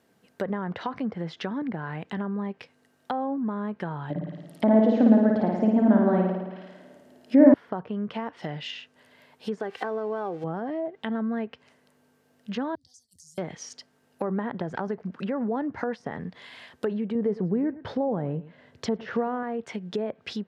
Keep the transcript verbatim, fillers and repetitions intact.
But now I'm talking to this John guy, and I'm like, oh my God. And I just remember texting him, and I'm like, you're a fucking catfish. He's like, LOL, what? And I'm like, John doesn't exist. Or Matt does. I was like, you're one person, but you do this weird ploy to try to get people